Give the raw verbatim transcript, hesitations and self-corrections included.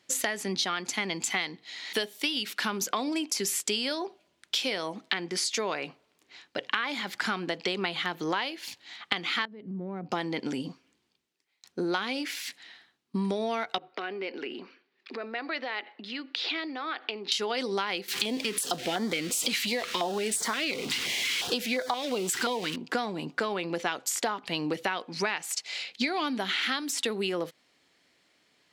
It says in John ten and ten, "The thief comes only to steal, kill, and destroy. But I have come that they may have life and have it more abundantly." Life more abundantly. Remember that you cannot enjoy life in its abundance if you're always tired. If you're always going, going, going without stopping, without rest, you're on the hamster wheel of